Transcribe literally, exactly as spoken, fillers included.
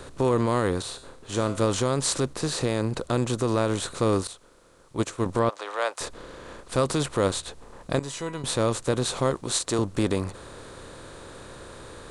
Poor Marius! Jean Valjean slipped his hand under the latter's clothes, which were broadly rent, felt his breast, and assured himself that his heart was still beating.